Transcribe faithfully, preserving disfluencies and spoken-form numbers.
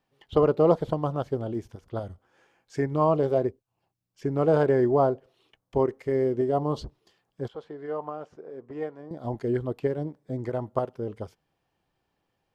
Sobre todo los que son más nacionalistas, claro. Si no les daría, si no les daría igual, porque digamos, esos idiomas eh, vienen, aunque ellos no quieran, en gran parte del castellano.